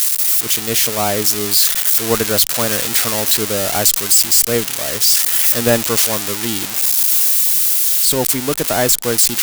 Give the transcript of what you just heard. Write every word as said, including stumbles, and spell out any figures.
which initializes the word address pointer internal to the I squared C slave device, and then perform the read. So if we look at the I squared C